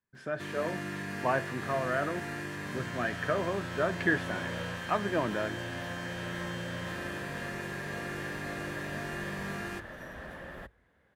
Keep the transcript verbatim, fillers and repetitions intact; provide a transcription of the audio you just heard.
Success Show, live from Colorado, with my co-host, Doug Kirstein. How's it going, Doug?